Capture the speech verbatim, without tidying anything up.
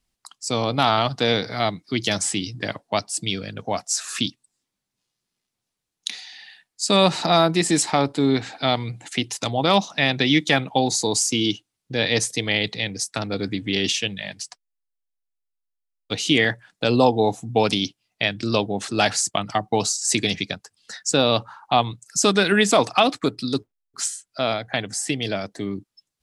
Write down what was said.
So now the um, we can see the what's mu and what's phi. So uh, this is how to um, fit the model, and you can also see the estimate and the standard deviation. And so here, the log of body and log of lifespan are both significant. So um, so the result output looks uh, kind of similar to